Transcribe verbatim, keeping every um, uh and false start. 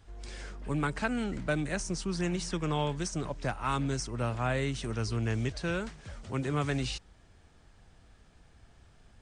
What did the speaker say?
Und man kann beim ersten Zusehen nicht so genau wissen, ob der arm ist oder reich oder so in der Mitte. Und immer wenn ich